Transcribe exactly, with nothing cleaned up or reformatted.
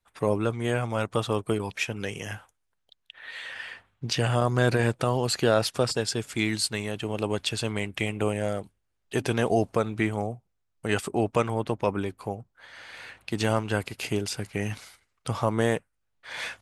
Problem ये है हमारे पास और कोई ऑप्शन नहीं है। जहाँ मैं रहता हूँ उसके आसपास ऐसे फील्ड्स नहीं है जो मतलब अच्छे से मेंटेन्ड हो, या इतने ओपन भी हो, या फिर ओपन हो तो पब्लिक हो कि जहाँ हम जाके खेल सकें। तो हमें